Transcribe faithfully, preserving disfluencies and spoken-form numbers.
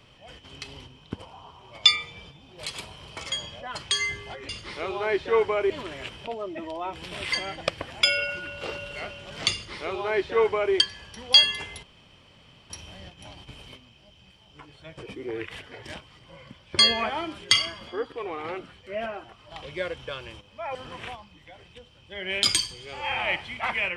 That was a nice show, buddy. Pull him to the left. That was a nice show, buddy. Shoot it. First one went on. Yeah. We got it done in. There it is. All right, you got it.